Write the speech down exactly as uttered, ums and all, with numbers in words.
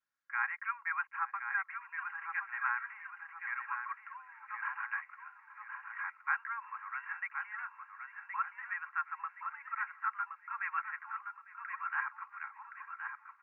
कार्यक्रम व्यवस्थापक व्यवस्थापक सेवाहरूले मेरो मनको ठुलो भार हटाएको छ। खानपान र मनोरञ्जनदेखि लिएर बस्ने व्यवस्थासम्म सबै कुरा सर्लक्क व्यवस्थित हुनु व्यवस्थापकको कुरा हो।